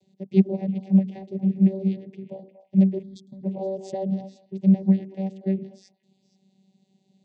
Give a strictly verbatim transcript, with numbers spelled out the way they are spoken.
The people had become a captive and humiliated people, and the bitterest part of all its sadness was the memory of past greatness.